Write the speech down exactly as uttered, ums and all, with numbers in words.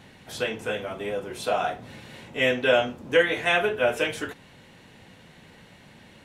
Same thing on the other side. And um, there you have it. Uh, thanks for